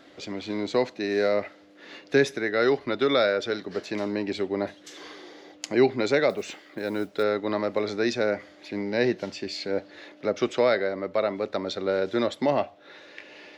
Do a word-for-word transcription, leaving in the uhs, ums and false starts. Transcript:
Lasime siin softi ja testeriga juhtmed üle ja selgub, et siin on mingisugune juhtme segadus. Ja nüüd, kuna me pole seda ise siin ehitanud, siis läheb sutsu aega ja me parem võtame selle dünost maha.